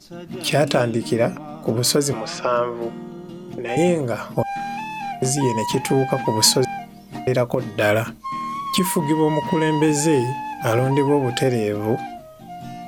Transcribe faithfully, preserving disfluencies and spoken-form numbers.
kyatandikira ku busozi musanvu naye nga omukulembeze ye ne kituuka ku busozi erako ddala. Kifugibwa omukulembeze alondebwa obutereevu